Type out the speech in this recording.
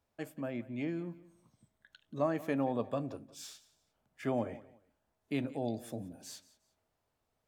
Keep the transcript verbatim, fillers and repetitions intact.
life made new, life in all abundance, joy in all fullness.